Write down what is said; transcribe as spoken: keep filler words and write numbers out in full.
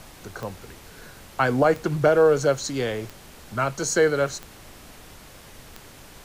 the company. I liked them better as F C A. Not to say that F C